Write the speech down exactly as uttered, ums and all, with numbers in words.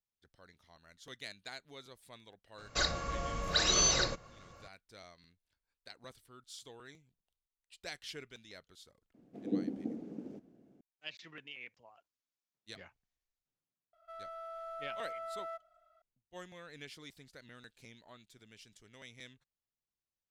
departing comrade. So again, that was a fun little part. You know, that um, that Rutherford story, that should have been the episode, in my opinion. That should have been the A plot. Yep. Yeah. Yeah. Yeah. All right. So Boimler initially thinks that Mariner came onto the mission to annoy him.